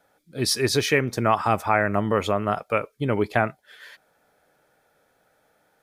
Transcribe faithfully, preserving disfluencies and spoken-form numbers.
it's it's a shame to not have higher numbers on that, but you know we can't